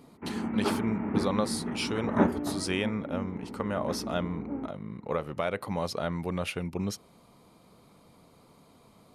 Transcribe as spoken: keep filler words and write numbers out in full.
Und ich finde besonders schön auch zu sehen, ähm, ich komme ja aus einem, einem, oder wir beide kommen aus einem wunderschönen Bundesland.